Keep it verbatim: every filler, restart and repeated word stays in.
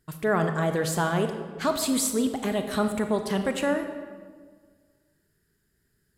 Softer on either side helps you sleep at a comfortable temperature.